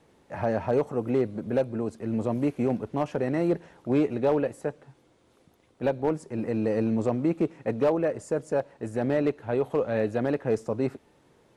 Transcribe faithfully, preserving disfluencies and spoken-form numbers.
هيخرج ليه بلاك بلوز الموزمبيقي يوم اتناشر يناير، والجوله السادسه بلاك بولز الموزمبيقي الجوله السادسه الزمالك هيخرج الزمالك هيستضيف